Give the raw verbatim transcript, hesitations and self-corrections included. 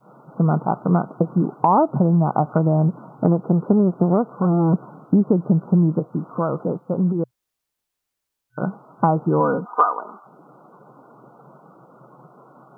to month after month. If you are putting that effort in and it continues to work for you, you should continue to see growth. It shouldn't be as you're growing.